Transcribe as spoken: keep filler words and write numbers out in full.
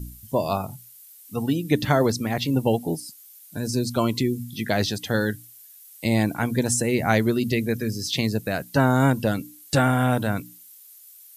uh, the lead guitar was matching the vocals as it was going to, as you guys just heard. And I'm going to say I really dig that there's this change of that dun, dun, dun, dun.